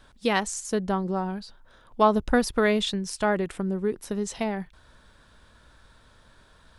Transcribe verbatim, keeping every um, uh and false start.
Yes, said Danglars, while the perspiration started from the roots of his hair.